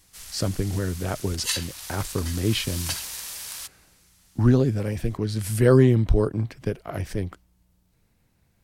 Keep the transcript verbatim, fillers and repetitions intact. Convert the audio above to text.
something where that was an affirmation, really, that I think was very important, that I think